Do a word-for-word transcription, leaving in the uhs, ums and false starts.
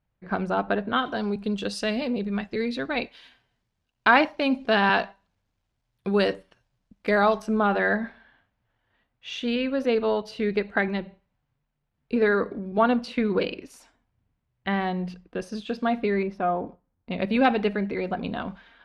comes up. But if not, then we can just say, hey, maybe my theories are right. I think that with Geralt's mother, she was able to get pregnant either one of two ways. And this is just my theory, so if you have a different theory, let me know.